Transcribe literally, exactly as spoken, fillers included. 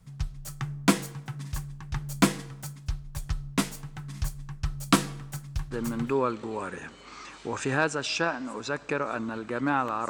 من دول جوارها. وفي هذا الشأن أذكر أن الجامعة العربية